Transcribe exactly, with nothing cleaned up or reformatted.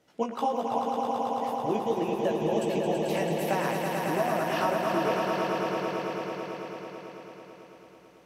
When called upon, we believe that most people can in fact learn how to create.